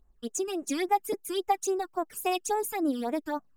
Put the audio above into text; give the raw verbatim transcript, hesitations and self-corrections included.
いちねんじゅうがつついたちの国勢調査によると、